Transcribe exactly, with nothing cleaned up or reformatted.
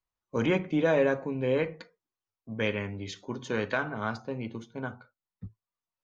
Horiek dira erakundeek beren diskurtsoetan ahazten dituztenak.